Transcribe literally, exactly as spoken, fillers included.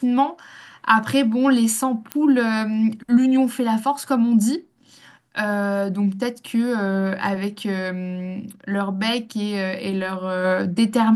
rapidement. Après, bon, les cent poules, euh, l'union fait la force, comme on dit. Euh, donc peut-être que euh, avec euh, leur bec et, euh, et leur euh, détermination,